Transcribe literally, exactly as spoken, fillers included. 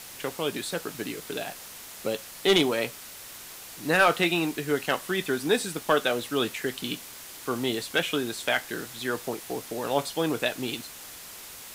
which I'll probably do a separate video for that. But anyway, now taking into account free throws, and this is the part that was really tricky for me, especially this factor of zero point four four, and I'll explain what that means.